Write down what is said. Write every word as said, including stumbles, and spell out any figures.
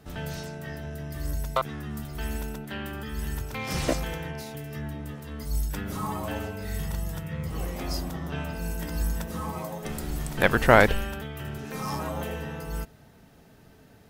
Never tried.